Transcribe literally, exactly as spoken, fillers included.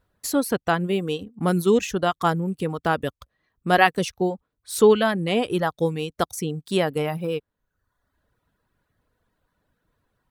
سو ستانوے میں منظور شدہ قانون کے مطابق مراکش کو سولہ نئے علاقوں میں تقسیم کیا گیا ہے۔